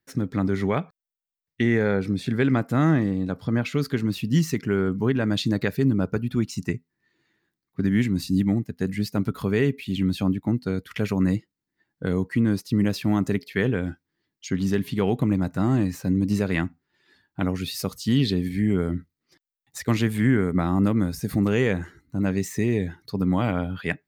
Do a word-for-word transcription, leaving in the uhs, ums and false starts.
plein de joie. Et euh, je me suis levé le matin et la première chose que je me suis dit, c'est que le bruit de la machine à café ne m'a pas du tout excité. Au début, je me suis dit, bon, t'es peut-être juste un peu crevé. Et puis, je me suis rendu compte euh, toute la journée. Euh, aucune stimulation intellectuelle. Euh, je lisais le Figaro comme les matins et ça ne me disait rien. Alors, je suis sorti, j'ai vu... Euh, c'est quand j'ai vu euh, bah, un homme s'effondrer euh, d'un A V C euh, autour de moi, euh, rien.